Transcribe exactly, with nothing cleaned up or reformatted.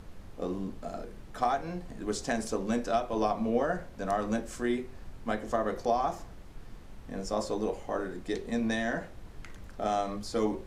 uh, cotton, which tends to lint up a lot more than our lint-free microfiber cloth, and it's also a little harder to get in there. Um, so